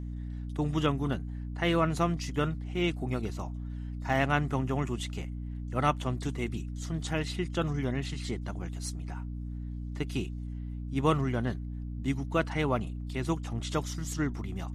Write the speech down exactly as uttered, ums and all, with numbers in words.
동부전구는 타이완섬 주변 해외 공역에서 다양한 병종을 조직해 연합전투 대비 순찰 실전 훈련을 실시했다고 밝혔습니다. 특히 이번 훈련은 미국과 타이완이 계속 정치적 술수를 부리며